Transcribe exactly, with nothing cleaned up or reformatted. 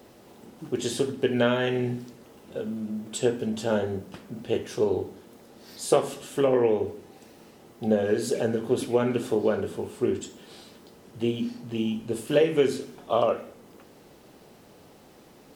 which is sort of benign um, turpentine petrol, soft floral nose, and of course wonderful, wonderful fruit. The the the flavors are